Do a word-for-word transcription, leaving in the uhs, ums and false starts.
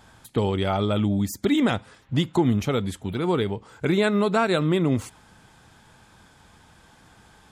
storia alla Lewis. Prima di cominciare a discutere volevo riannodare almeno un